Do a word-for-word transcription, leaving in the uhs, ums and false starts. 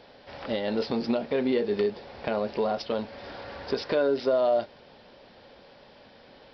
and this one's not going to be edited, kind of like the last one, just because uh,